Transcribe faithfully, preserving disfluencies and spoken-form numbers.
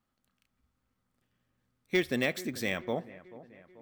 Here's the next example.